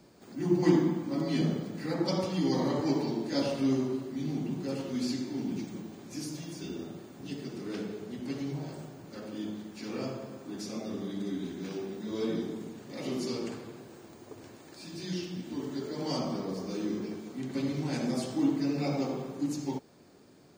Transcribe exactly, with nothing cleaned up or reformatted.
любой момент, кропотливо работал каждую минуту, каждую секундочку. Действительно, некоторые не понимают, как и вчера Александр Григорьевич говорил. Кажется, сидишь и только команды раздаешь, не понимая, насколько надо быть спокойным.